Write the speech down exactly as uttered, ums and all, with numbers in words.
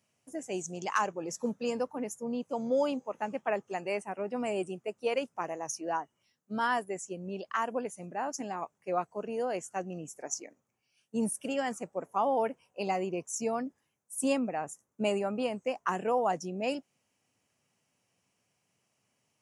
de seis mil árboles, cumpliendo con esto un hito muy importante para el Plan de Desarrollo Medellín Te Quiere y para la ciudad. Más de cien mil árboles sembrados en la que va corrido esta administración. Inscríbanse, por favor, en la dirección siembrasmedioambiente arroba gmail.